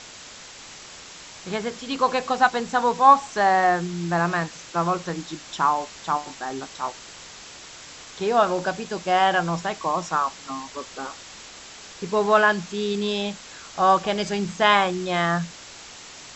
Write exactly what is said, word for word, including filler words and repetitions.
Perché se ti dico che cosa pensavo fosse, mm, veramente stavolta dici ciao, ciao bella, ciao. Che io avevo capito che erano, sai cosa? No, vabbè. Tipo volantini o che ne so, insegne.